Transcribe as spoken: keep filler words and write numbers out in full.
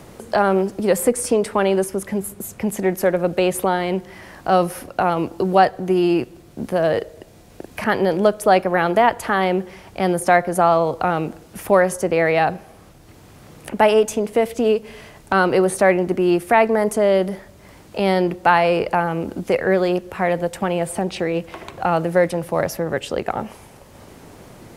Um, you know, sixteen twenty, this was con considered sort of a baseline of um, what the, the continent looked like around that time, and the Stark is all um, forested area. By eighteen fifty, um, it was starting to be fragmented, and by um, the early part of the twentieth century, uh, the virgin forests were virtually gone.